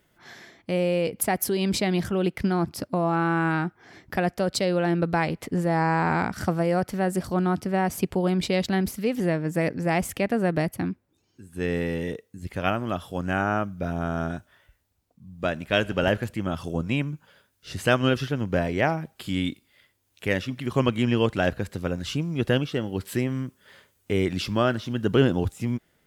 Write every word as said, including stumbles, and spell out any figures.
צעצועים שהם יכלו לקנות, או הקלטות שהיו להם בבית. זה החוויות והזיכרונות והסיפורים שיש להם סביב זה, וזה זה העסקט הזה בעצם. זה, זה קרה לנו לאחרונה, ב, ב, נקרא לזה בלייבקאסטים האחרונים, ששמנו לב שיש לנו בעיה, כי, כי אנשים כביכול מגיעים לראות לייבקאסט, אבל אנשים יותר משהם רוצים אה, לשמוע אנשים מדברים, הם רוצים